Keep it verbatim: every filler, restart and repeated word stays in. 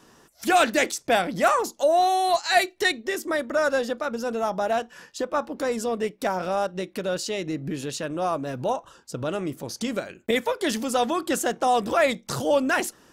Fiole d'expérience? Oh! Hey, take this, my brother! J'ai pas besoin de l'arbalète. Je sais pas pourquoi ils ont des carottes, des crochets et des bûches de chêne noir, mais bon, ce bonhomme, ils font ce qu'ils veulent. Mais il faut que je vous avoue que cet endroit est trop nice.